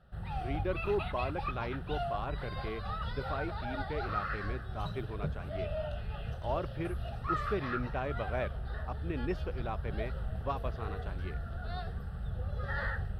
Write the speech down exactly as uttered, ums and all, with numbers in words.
Reader کو بالک line کو پار کر کے دفاعی ٹیم کے علاقے میں داخل ہونا چاہیے اور پھر اس سے نمٹائے بغیر اپنے نصف علاقے میں واپس آنا چاہیے۔